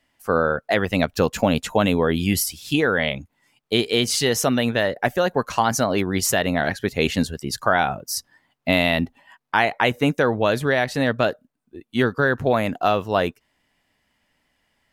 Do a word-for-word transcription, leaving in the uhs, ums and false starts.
for everything up till twenty twenty we're used to hearing. It, it's just something that I feel like we're constantly resetting our expectations with these crowds. And I, I think there was reaction there, but your greater point of like